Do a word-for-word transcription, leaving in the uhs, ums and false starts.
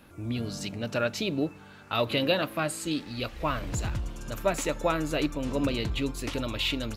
Music. Na taratibu uh, ukiangalia nafasi ya kwanza, nafasi ya kwanza ipo ngoma ya Jux ikiwa na Machina